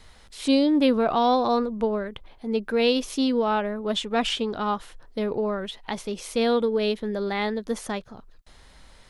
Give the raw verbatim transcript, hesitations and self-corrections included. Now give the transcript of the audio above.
Soon they were all on board, and the grey sea water was rushing off their oars as they sailed away from the land of the Cyclops.